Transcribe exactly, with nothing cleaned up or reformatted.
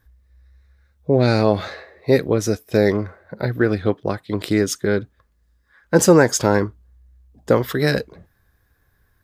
Wow, it was a thing. I really hope Lock and Key is good. Until next time, don't forget,